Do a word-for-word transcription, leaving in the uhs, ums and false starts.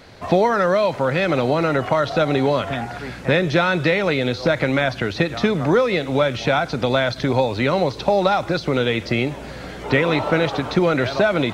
Four in a row for him and a one under par seventy-one. Then John Daly in his second Masters hit two brilliant wedge shots at the last two holes. He almost holed out this one at eighteen. Daly finished at two under seventy.